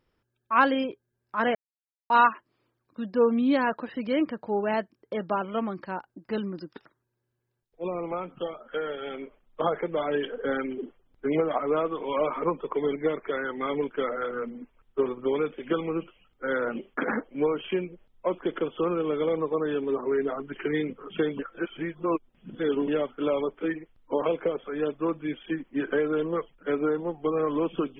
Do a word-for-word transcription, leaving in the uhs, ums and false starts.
cali care ah gudoomiyaha ku-xigeenka koowaad ee baarlamanka galmudug walaal maanta waxaa ka dhacay degmada Cadaado oo ah xarunta kumeel gaarka ee maamulka dowlad goboleedka galmudug mooshin codka kalsoonida lagala noqonayo madaxweyne cabdikariim xuseen ciidno ee bilaabatay oo halkaas ayaa doodiisii iyo eedeymo eedeymo badan loo soo